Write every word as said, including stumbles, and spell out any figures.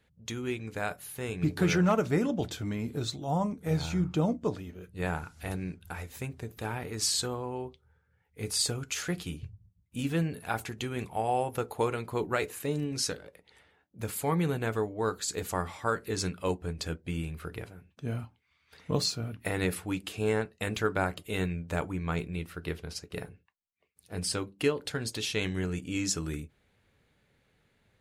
doing that thing. Because where, you're not available to me as long as yeah. you don't believe it. Yeah. And I think that that is so, it's so tricky. Even after doing all the quote unquote right things, the formula never works if our heart isn't open to being forgiven. Yeah. Well said. And if we can't enter back in that we might need forgiveness again. And so guilt turns to shame really easily.